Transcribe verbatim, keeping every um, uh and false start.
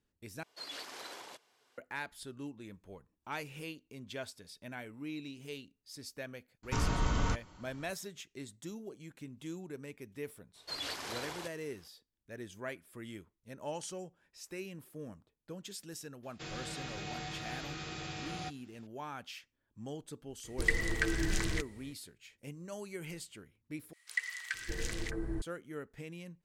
It's not absolutely important. I hate injustice, and I really hate systemic racism, okay? My message is do what you can do to make a difference. Whatever that is, that is right for you. And also, stay informed. Don't just listen to one person or one channel. Read and watch multiple sources. Do your research and know your history before you insert your opinion